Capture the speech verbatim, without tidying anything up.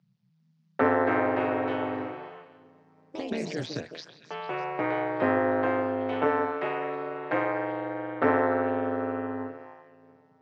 Major sixth.